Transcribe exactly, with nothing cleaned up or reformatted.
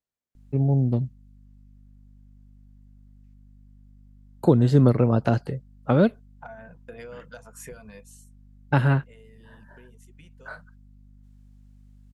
El mundo. Con ese me remataste. A ver. A ver, te digo las opciones. Ajá. El Principito,